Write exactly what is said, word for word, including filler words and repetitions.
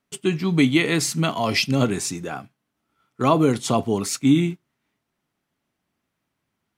جستجو به یه اسم آشنا رسیدم. رابرت ساپولسکی